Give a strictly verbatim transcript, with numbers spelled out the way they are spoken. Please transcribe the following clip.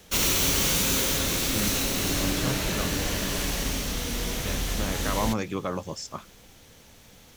Sí, no. Me acabamos de equivocar los dos. Ah.